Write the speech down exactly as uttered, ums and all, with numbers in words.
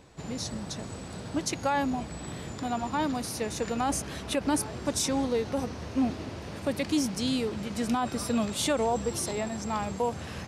Більше нічого. Ми чекаємо, ми намагаємося, щоб до нас, щоб нас почули, ну, хоч якісь дії дізнатися, ну, що робиться, я не знаю. Бо